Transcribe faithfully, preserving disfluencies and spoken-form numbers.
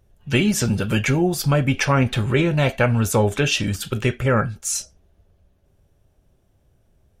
These individuals may be trying to reenact unresolved issues with their parents.